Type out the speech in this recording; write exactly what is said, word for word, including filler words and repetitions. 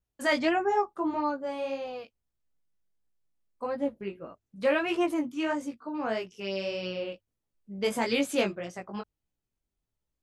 O sea, yo lo veo como de, ¿cómo te explico? Yo lo vi en el sentido así como de que, de salir siempre, o sea, como